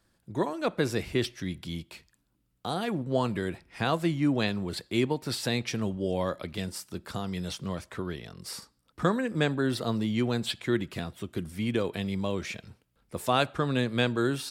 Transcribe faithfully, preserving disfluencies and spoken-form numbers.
Growing up as a history geek, I wondered how the U N was able to sanction a war against the communist North Koreans. Permanent members on the U N Security Council could veto any motion. The five permanent members